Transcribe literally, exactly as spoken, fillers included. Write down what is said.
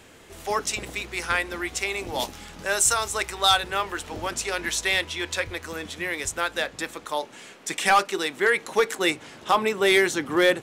fourteen feet behind the retaining wall. Now, that sounds like a lot of numbers, but once you understand geotechnical engineering, it's not that difficult to calculate very quickly how many layers of grid